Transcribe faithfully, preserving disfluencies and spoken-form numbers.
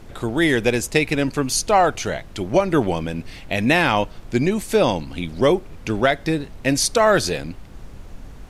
A career that has taken him from Star Trek to Wonder Woman, and now the new film he wrote, directed, and stars in,